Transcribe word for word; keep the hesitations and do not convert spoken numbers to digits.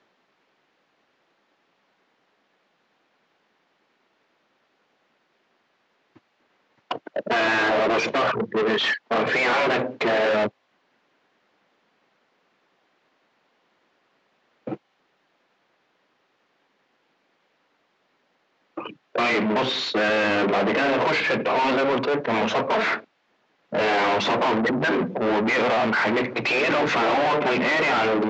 آه مستخلص يا باشا. في عندك آه طيب بص، آه بعد كده نخش. هو زي ما قلت لك مثقف، آه مثقف جدا وبيقرا عن حاجات كتيرة، فهو كان قاري على